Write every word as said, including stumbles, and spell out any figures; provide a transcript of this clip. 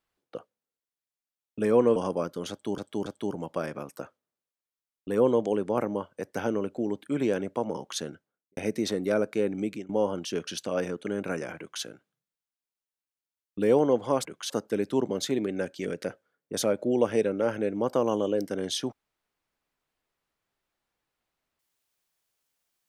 Leonov havaitonsa turha turha turmapäivältä. Leonov oli varma, että hän oli kuullut yliäänipamauksen ja heti sen jälkeen Migin maahan syöksystä aiheutuneen räjähdyksen. Leonov haastatteli turman silminnäkijöitä ja sai kuulla heidän nähneen matalalla lentäneen Su